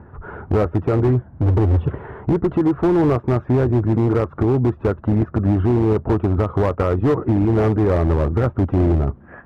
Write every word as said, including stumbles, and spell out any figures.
Здравствуйте, Андрей. Добрый вечер. И по телефону у нас на связи из Ленинградской области активистка движения против захвата озер Ирина Андрианова. Здравствуйте, Ирина.